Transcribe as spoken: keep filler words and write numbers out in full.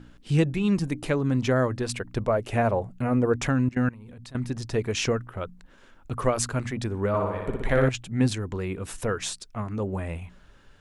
He had been to the Kilimanjaro district to buy cattle, and on the return journey attempted to take a shortcut across country to the railway, but perished miserably of thirst on the way.